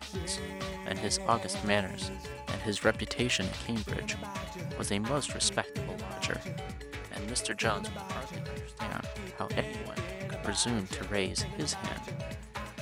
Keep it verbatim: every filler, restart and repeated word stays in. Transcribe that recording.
and his august manners, and his reputation at Cambridge, was a most respectable lodger, and Mister Jones would hardly understand how anyone could presume to raise his hand